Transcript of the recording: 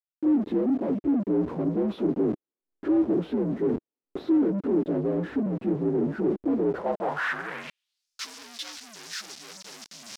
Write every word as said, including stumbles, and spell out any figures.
为减缓病毒传播速度，中国限制私人住宅的室内聚集人数不得超过十人。